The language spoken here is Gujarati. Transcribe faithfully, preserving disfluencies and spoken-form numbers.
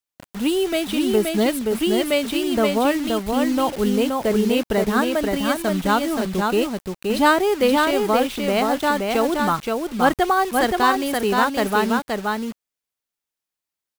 રીઇમેજિન બિઝનેસ રીઇમેજિન ધ વર્લ્ડ ધ વર્લ્ડનો ઉલ્લેખ કરીને પ્રધાનમંત્રીએ સમજાવ્યું હતું કે જ્યારે દેશે વર્ષ બે હજાર ચૌદમાં વર્તમાન સરકારની સેવા કરવાની કરવાની